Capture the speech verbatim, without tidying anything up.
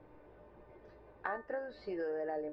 Han traducido del alemán